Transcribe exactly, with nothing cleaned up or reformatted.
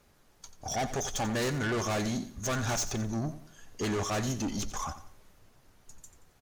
remportant même le rallye Van Haspengouw et le rallye de Ypres.